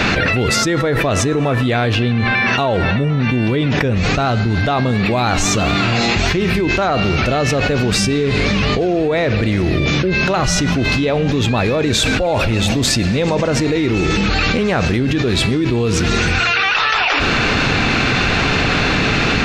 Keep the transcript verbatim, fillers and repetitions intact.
Você vai fazer uma viagem ao mundo encantado da Manguaça. Reviltado traz até você O Ébrio, o clássico que é um dos maiores porres do cinema brasileiro, em abril de dois mil e doze.